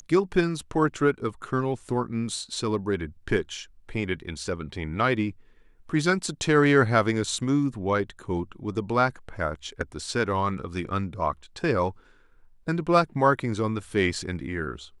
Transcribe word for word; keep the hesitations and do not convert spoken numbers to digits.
Gilpin's portrait of Colonel Thornton's celebrated Pitch, painted in seventeen ninety, presents a terrier having a smooth white coat with a black patch at the set-on of the undocked tail and black markings on the face and ears.